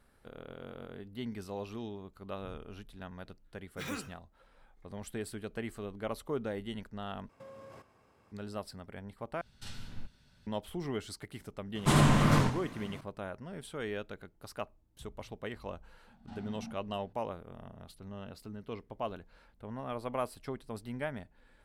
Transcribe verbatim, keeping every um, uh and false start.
э, деньги заложил, когда жителям этот тариф объяснял. Потому что если у тебя тариф этот городской, да, и денег на канализации, например, не хватает, но обслуживаешь из каких-то там денег, другой тебе не хватает, ну и все, и это как каскад, все пошло-поехало, доминошка одна упала, остальное, остальные тоже попадали. То надо разобраться, что у тебя там с деньгами,